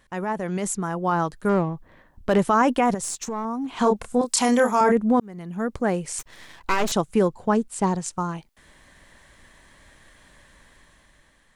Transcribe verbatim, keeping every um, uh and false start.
I rather miss my wild girl, but if I get a strong, helpful, tender-hearted woman in her place, I shall feel quite satisfied.